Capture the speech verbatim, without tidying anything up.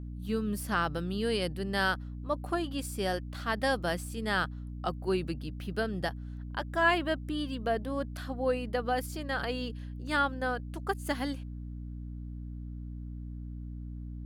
ꯌꯨꯝ ꯁꯥꯕ ꯃꯤꯑꯣꯏ ꯑꯗꯨꯅ ꯃꯈꯣꯏꯒꯤ ꯁꯦꯜ ꯊꯥꯗꯕ ꯑꯁꯤꯅ ꯑꯀꯣꯏꯕꯒꯤ ꯐꯤꯚꯝꯗ ꯑꯀꯥꯏꯕ ꯄꯤꯔꯤꯕ ꯑꯗꯨ ꯊꯧꯑꯣꯏꯗꯕ ꯑꯁꯤꯅ ꯑꯩ ꯌꯥꯝꯅ ꯇꯨꯀꯠꯆꯍꯜꯂꯤ꯫